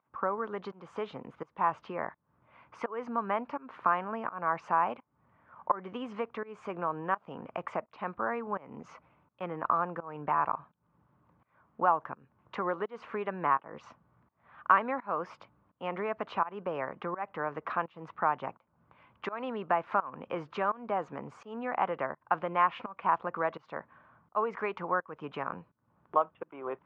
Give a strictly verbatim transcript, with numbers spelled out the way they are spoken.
pro-religion decisions this past year. So is momentum finally on our side? Or do these victories signal nothing except temporary wins in an ongoing battle? Welcome to Religious Freedom Matters. I'm your host, Andrea Picciotti-Bayer, Director of the Conscience Project. Joining me by phone is Joan Desmond, Senior Editor of the National Catholic Register. Always great to work with you, Joan. Love to be with